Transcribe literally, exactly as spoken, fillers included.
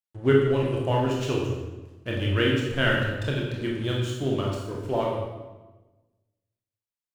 whipped one of the farmer's children, and the enraged parent intended to give the young schoolmaster a flogging.